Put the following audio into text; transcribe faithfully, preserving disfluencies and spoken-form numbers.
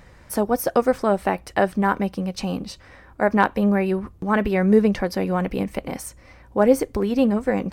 So what's the overflow effect of not making a change, or of not being where you want to be, or moving towards where you want to be in fitness? What is it bleeding over into?